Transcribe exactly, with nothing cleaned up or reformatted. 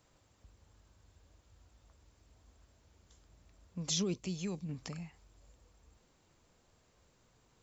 джой ты ебнутая